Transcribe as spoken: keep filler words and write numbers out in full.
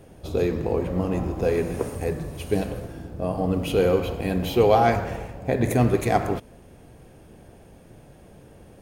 State employees money that they had, had spent uh, on themselves, and so I had to come to the Capitol